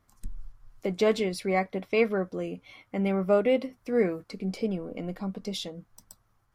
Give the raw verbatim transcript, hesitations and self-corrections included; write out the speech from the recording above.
The judges reacted favorably and they were voted through to continue in the competition.